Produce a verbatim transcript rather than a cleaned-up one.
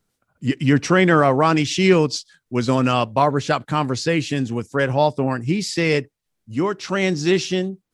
y- your trainer, uh, Ronnie Shields, was on uh, Barbershop Conversations with Fred Hawthorne. He said your transition